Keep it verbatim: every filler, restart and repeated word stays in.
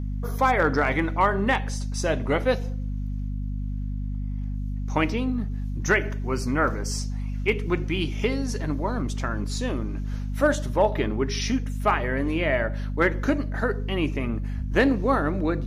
"Fire dragon are next," said Griffith. Pointing, Drake was nervous. It would be his and Worm's turn soon. First Vulcan would shoot fire in the air, where it couldn't hurt anything. Then Worm would